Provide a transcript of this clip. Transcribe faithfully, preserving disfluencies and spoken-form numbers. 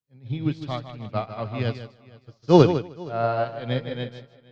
and he was talking about how he has facility, uh, and, it, and it's